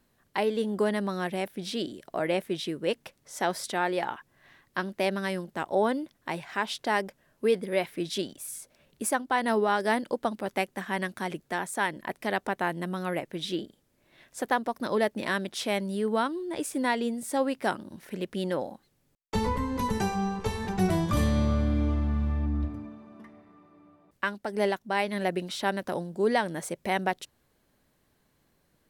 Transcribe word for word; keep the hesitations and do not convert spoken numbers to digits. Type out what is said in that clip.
ay Linggo ng mga Refugee o Refugee Week sa Australia. Ang tema ngayong taon ay hashtag with refugees, isang panawagan upang protektahan ang kaligtasan at karapatan ng mga refugee. Sa tampok na ulat ni Amit Chen Yuang na isinalin sa wikang Filipino. Ang paglalakbay ng labing siyam na taong gulang na si Pemba